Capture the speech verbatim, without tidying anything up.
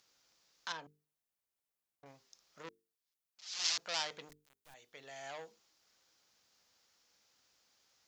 อ่าน อืม รู้ กลายเป็น ใหญ่ไปแล้ว